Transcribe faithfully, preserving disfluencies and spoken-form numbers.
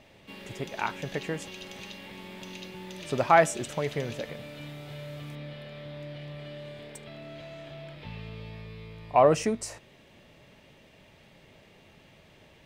to take action pictures. So the highest is twenty frames per second. Auto shoot.